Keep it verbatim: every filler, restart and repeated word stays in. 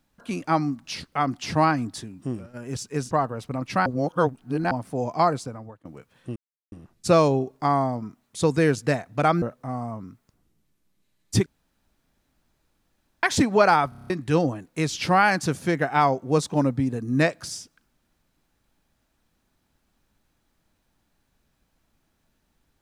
I'm tr- I'm trying to. Hmm. Uh, it's it's progress, but I'm trying to work now for artists that I'm working with. Hmm. So um so there's that. But I'm um t- actually what I've been doing is trying to figure out what's going to be the next